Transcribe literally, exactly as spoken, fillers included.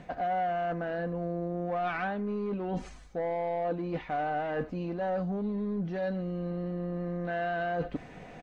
آمنوا وعملوا الصالحات لهم جنات